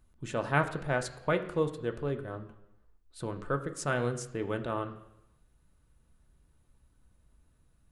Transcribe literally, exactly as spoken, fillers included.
We shall have to pass quite close to their playground. So in perfect silence they went on.